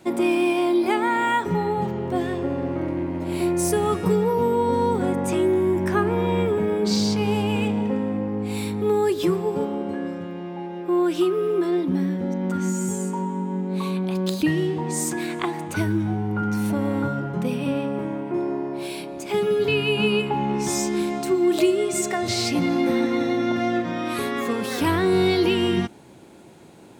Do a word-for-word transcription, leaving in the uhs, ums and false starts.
Dele håpet, så gode ting kan skje. Må jord og himmel møtes, et lys er tent for det. Tenn lys, to lys skal skinne, for kjærlig